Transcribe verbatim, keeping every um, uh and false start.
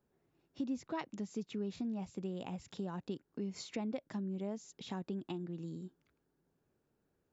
He described the situation yesterday as chaotic with stranded commuters shouting angrily.